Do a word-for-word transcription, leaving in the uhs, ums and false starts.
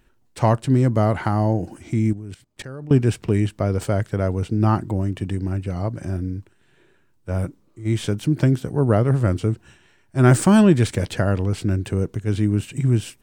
talked to me about how he was terribly displeased by the fact that I was not going to do my job, and that he said some things that were rather offensive. And I finally just got tired of listening to it because he was he was